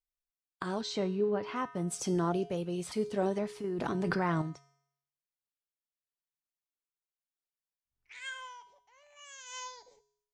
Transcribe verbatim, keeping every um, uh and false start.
I'll show you what happens to naughty babies who throw their food on the ground.